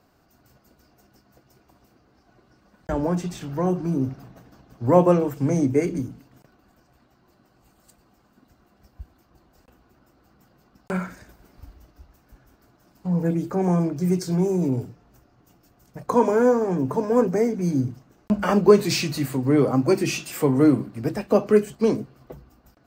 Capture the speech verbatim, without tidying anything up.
I want you to rub me. Rub all of me, baby. Oh, baby, come on, give it to me. Come on, come on, baby. I'm going to shoot you for real. I'm going to shoot you for real. You better cooperate with me.